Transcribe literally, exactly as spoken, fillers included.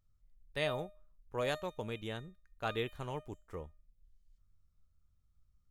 তেওঁ প্ৰয়াত কমেডিয়ান কাদেৰ খানৰ পুত্ৰ।